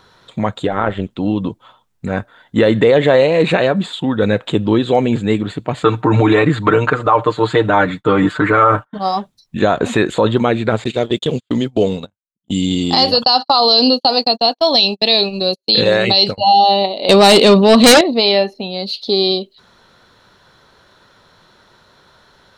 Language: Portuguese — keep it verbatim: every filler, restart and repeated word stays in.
com maquiagem, tudo, né? E a ideia já é, já é absurda, né? Porque dois homens negros se passando por mulheres brancas da alta sociedade. Então isso já, Ó. já cê- só de imaginar você já vê que é um filme bom, né? É, E você tá falando, sabe que eu até tô lembrando, assim, é, mas então, é, eu, eu vou rever, assim, acho que